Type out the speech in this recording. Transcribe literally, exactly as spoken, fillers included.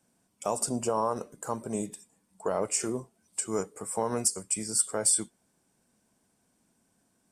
Elton John accompanied Groucho to a performance of Jesus Christ Superstar.